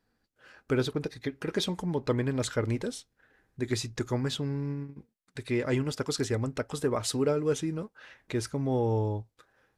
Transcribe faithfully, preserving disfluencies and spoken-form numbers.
Pero se cuenta que cre- creo que son como también en las carnitas, de que si te comes un, de que hay unos tacos que se llaman tacos de basura, algo así, ¿no? Que es como,